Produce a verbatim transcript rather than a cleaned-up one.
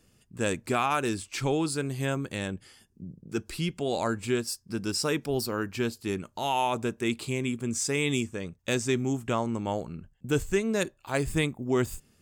that God has chosen him, and the people are just, the disciples are just in awe that they can't even say anything as they move down the mountain. The thing that I think worth